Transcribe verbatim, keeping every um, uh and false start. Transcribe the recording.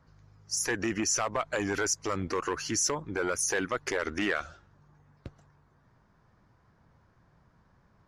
se divisaba el resplandor rojizo de la selva que ardía.